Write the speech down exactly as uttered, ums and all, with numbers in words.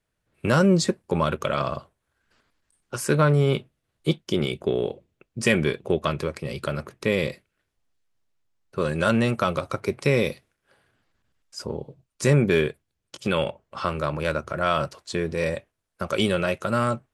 何十個もあるから、さすがに一気にこう、全部交換ってわけにはいかなくて、そうだね、何年間かかけて、そう、全部木のハンガーも嫌だから、途中でなんかいいのないかなっ